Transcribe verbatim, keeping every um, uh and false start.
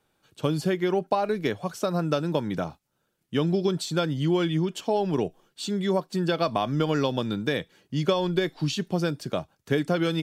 전 세계로 빠르게 확산한다는 겁니다. 영국은 지난 이월 이후 처음으로 신규 확진자가 만 명을 넘었는데 이 가운데 구십 퍼센트가 델타 변이